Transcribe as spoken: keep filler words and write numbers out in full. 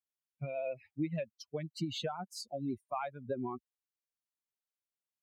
Uh, we had twenty shots, only five of them on